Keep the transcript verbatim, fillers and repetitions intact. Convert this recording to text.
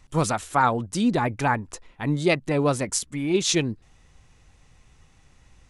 'Twas a foul deed, I grant, and yet there was expiation.